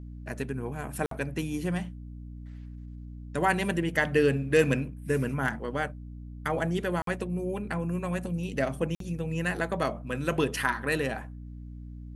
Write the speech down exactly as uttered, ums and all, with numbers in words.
อาจจะเป็นแบบว่าสลับกันตีใช่ไหมแต่ว่าอันนี้มันจะมีการเดินเดินเหมือนเดินเหมือนหมากแบบว่าเอาอันนี้ไปวางไว้ตรงนู้นเอานู้นวางไว้ตรงนี้เดี๋ยวคนนี้ยิงตรงนี้นะแล้วก็แบบเหมือนระเบิดฉากได้เลยอ่ะ